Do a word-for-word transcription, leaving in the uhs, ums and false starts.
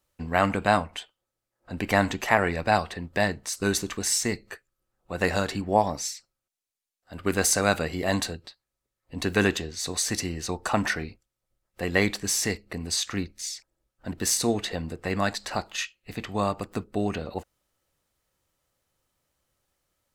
round about, and began to carry about in beds those that were sick, where they heard he was. And whithersoever he entered, into villages or cities or country, they laid the sick in the streets, and besought him that they might touch, if it were but the border of